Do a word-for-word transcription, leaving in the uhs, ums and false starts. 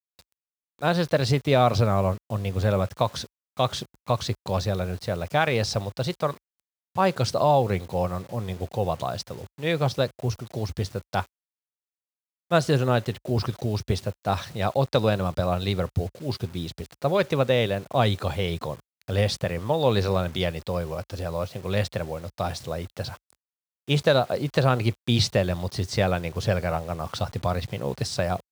Manchester City ja Arsenal on, on niinku selvät kaksi, kaksi kaksikkoa siellä nyt siellä kärjessä, mutta sitten on paikasta aurinkoon on, on niinku kova taistelu. Newcastle kuusikymmentäkuusi pistettä, Manchester United kuusikymmentäkuusi pistettä ja ottelu enemmän pelaajan Liverpool kuusikymmentäviisi pistettä. Voittivat eilen aika heikon Leicesterin. Mulla oli sellainen pieni toivo, että siellä olisi niinku Leicester voinut taistella itsensä. Itsensä ainakin pisteelle, mutta sitten siellä niinku selkäranka naksahti parissa minuutissa ja